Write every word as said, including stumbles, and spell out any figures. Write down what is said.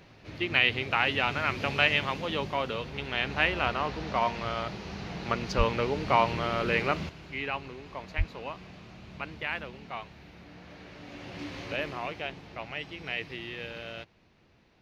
Chiếc này hiện tại giờ nó nằm trong đây em không có vô coi được, nhưng mà em thấy là nó cũng còn mình sườn rồi cũng còn liền lắm, ghi đông rồi cũng còn sáng sủa, bánh trái rồi cũng còn. Để em hỏi coi, còn mấy chiếc này thì